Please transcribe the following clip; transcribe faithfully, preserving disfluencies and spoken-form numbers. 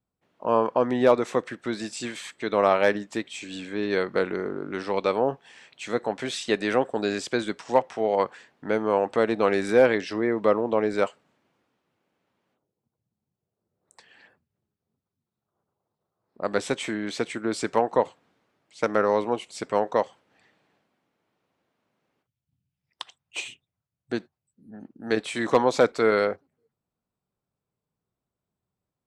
un, un milliard de fois plus positif que dans la réalité que tu vivais euh, bah, le, le jour d'avant. Tu vois qu'en plus, il y a des gens qui ont des espèces de pouvoirs pour... euh, même, euh, on peut aller dans les airs et jouer au ballon dans les airs. Ah bah ça, tu, ça, tu le sais pas encore. Ça, malheureusement, tu ne sais pas encore. Tu- Mais, mais tu commences à te...